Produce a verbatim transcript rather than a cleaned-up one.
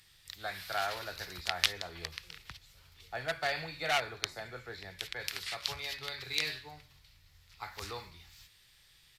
la entrada o el aterrizaje del avión. A mí me parece muy grave lo que está haciendo el presidente Petro. Está poniendo en riesgo a Colombia.